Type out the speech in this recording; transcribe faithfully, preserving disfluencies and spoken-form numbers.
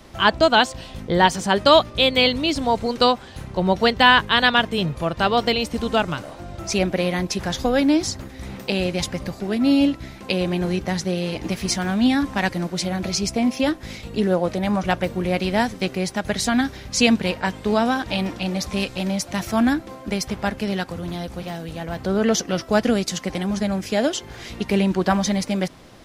A todas las asaltó en el mismo punto, como cuenta Ana Martín, portavoz del Instituto Armado. Siempre eran chicas jóvenes, eh, de aspecto juvenil, eh, menuditas de, de fisonomía, para que no pusieran resistencia, y luego tenemos la peculiaridad de que esta persona siempre actuaba en, en, este, en esta zona de este parque de La Coruña de Collado Villalba. Todos los, los cuatro hechos que tenemos denunciados y que le imputamos en esta investigación